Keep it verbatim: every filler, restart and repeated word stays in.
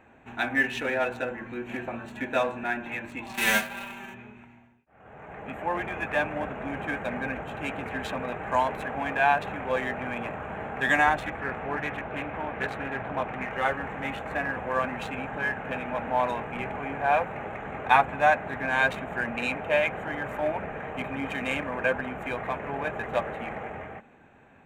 I'm here to show you how to set up your Bluetooth on this two thousand nine G M C Sierra. Before we do the demo of the Bluetooth, I'm going to take you through some of the prompts they're going to ask you while you're doing it. They're going to ask you for a four digit PIN code. This will either come up in your driver information center or on your C D player, depending what model of vehicle you have. After that, they're going to ask you for a name tag for your phone. You can use your name or whatever you feel comfortable with. It's up to you.